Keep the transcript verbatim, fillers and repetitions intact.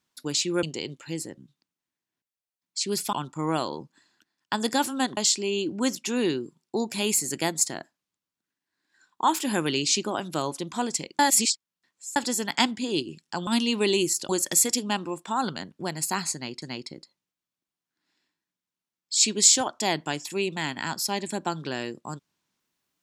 where she remained in prison. She was on parole, and the government actually withdrew all cases against her. After her release, she got involved in politics. She served as an M P and finally released was a sitting member of parliament when assassinated. She was shot dead by three men outside of her bungalow on